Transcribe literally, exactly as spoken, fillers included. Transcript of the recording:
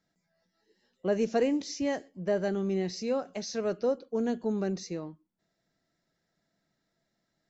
La diferència de denominació és sobretot una convenció.